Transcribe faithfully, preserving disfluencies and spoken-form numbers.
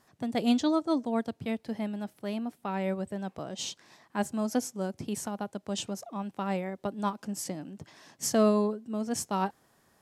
Then the angel of the Lord appeared to him in a flame of fire within a bush. As Moses looked, he saw that the bush was on fire, but not consumed. So Moses thought,